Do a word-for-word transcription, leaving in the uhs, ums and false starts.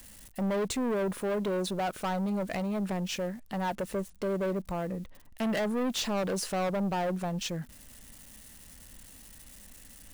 And they two rode four days without finding of any adventure, and at the fifth day they departed, and every each held as fell them by adventure.